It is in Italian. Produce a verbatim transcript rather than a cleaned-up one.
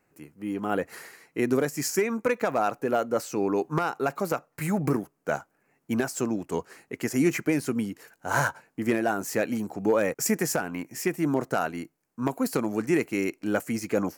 vivi male e dovresti sempre cavartela da solo. Ma la cosa più brutta in assoluto è che se io ci penso mi, ah, mi viene l'ansia, l'incubo è: siete sani, siete immortali, ma questo non vuol dire che la fisica non